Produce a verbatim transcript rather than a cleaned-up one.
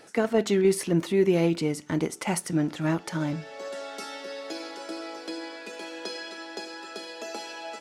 Discover Jerusalem through the ages and its testament throughout time.